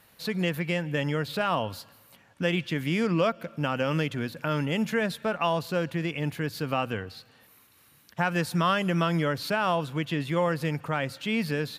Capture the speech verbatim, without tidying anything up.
significant than yourselves. Let each of you look not only to his own interests, but also to the interests of others. Have this mind among yourselves, which is yours in Christ Jesus,